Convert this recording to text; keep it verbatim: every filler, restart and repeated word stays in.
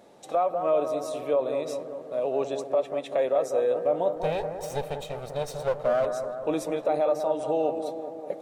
Os travos maiores índices de violência, né, hoje eles praticamente caíram a zero. Vai manter esses efetivos nesses locais. Polícia Militar em relação aos roubos,